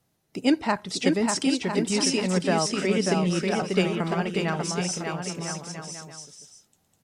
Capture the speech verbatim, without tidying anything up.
The impact of Stravinsky, Debussy, and Ravel created the need to update harmonic analysis.